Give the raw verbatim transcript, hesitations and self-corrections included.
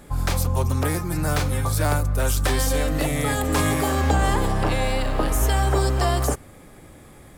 В свободном ритме нам нельзя дожди зимние дни.